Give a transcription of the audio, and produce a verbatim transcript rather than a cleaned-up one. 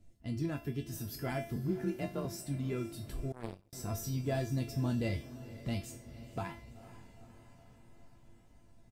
And do not forget to subscribe for weekly F L Studio tutorials. I'll see you guys next Monday. Thanks. Bye.